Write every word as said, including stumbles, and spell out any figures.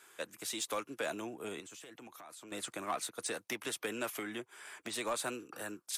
at vi kan se Stoltenberg nu, øh, en socialdemokrat som NATO-generalsekretær. Det bliver spændende at følge. Hvis ikke også han, han